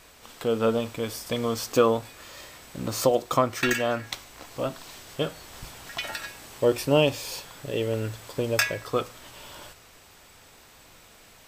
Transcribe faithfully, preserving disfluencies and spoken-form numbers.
because I think this thing was still in the salt country then. But yep, works nice. I even cleaned up that clip.